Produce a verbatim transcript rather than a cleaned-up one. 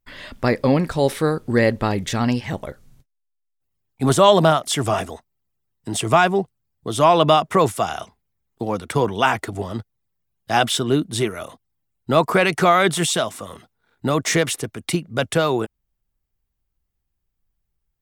by Owen Colfer, read by Johnny Heller. It was all about survival, and survival was all about profile, or the total lack of one. Absolute zero. No credit cards or cell phone. No trips to Petit Bateau.